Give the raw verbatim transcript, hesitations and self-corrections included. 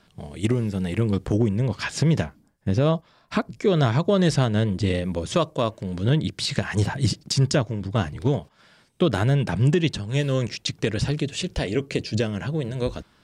어, 이론서나 이런 걸 보고 있는 것 같습니다. 그래서 학교나 학원에서 하는 이제 뭐 수학과학 공부는 입시가 아니다. 진짜 공부가 아니고 또 나는 남들이 정해놓은 규칙대로 살기도 싫다 이렇게 주장을 하고 있는 것 같아요.